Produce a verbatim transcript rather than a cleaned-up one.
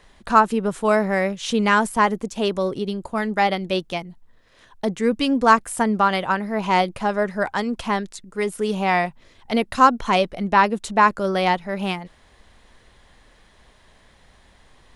coffee before her, she now sat at the table eating cornbread and bacon. A drooping black sunbonnet on her head covered her unkempt, grizzly hair, and a cob pipe and bag of tobacco lay at her hand.